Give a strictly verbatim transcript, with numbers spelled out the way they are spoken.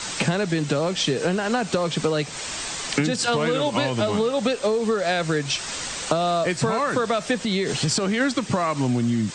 kind of been dog shit. Or not, not dog shit, but like in just a little bit, a money. little bit over average uh, it's for, hard. for about fifty years. So here's the problem when you